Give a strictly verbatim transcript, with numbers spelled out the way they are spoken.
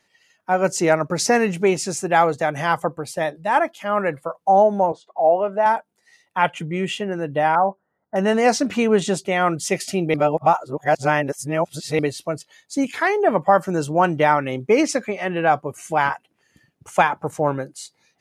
Uh, let's see, on a percentage basis, the Dow was down half a percent. That accounted for almost all of that attribution in the Dow. And then the S and P was just down sixteen basis points. So you kind of, apart from this one down name, basically ended up with flat, flat performance.